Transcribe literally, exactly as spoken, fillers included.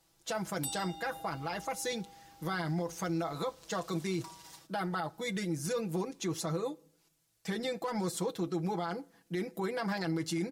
một trăm phần trăm các khoản lãi phát sinh và một phần nợ gốc cho công ty, đảm bảo quy định dương vốn chủ sở hữu. Thế nhưng qua một số thủ tục mua bán, đến cuối năm hai nghìn không trăm mười chín,